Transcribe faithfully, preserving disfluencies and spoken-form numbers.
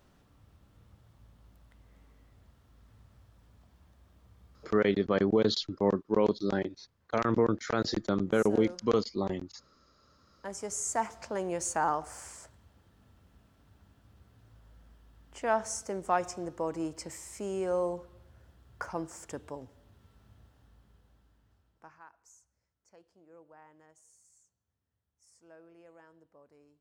Operated by Westernport Road Lines, Cairnbourne Transit and Berwick so, Bus Lines. As you're settling yourself, just inviting the body to feel comfortable. Perhaps taking your awareness slowly around the body.